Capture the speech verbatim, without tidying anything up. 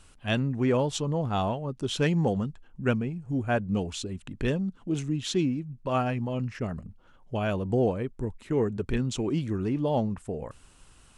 And we also know how, at the same moment, Remy, who had no safety pin, was received by Moncharmin, while a boy procured the pin so eagerly longed for.